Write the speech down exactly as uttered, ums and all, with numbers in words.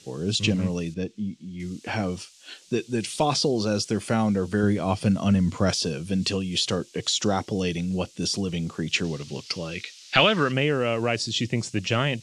for is generally mm-hmm. that you, you have that, that fossils as they're found are very often unimpressive until you start extrapolating what this living creature would have looked like. However, Mayer uh, writes that she thinks the giant